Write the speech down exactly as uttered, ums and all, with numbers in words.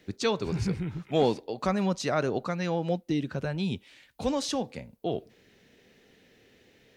売っちゃおうってことですよ。もうお金持ちあるお金を持っている方にこの証券を